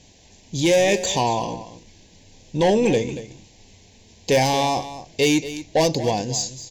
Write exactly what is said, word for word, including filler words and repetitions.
也看农历there are eight odd ones.